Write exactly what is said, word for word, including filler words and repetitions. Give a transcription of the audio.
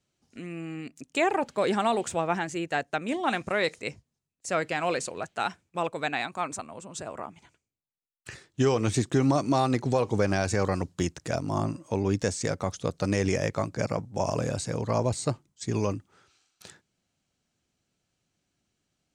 mm, kerrotko ihan aluksi vaan vähän siitä, että millainen projekti se oikein oli sulle tämä Valko-Venäjän kansannousun seuraaminen? Joo, no siis kyllä mä, mä oon niin kuin Valko-Venäjää seurannut pitkään. Mä oon ollut itse siellä kaksituhattaneljä ekan kerran vaaleja seuraavassa. Silloin